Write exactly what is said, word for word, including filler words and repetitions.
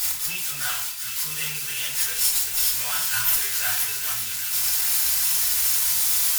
complete amount, including the interest, is drawn after exactly one year.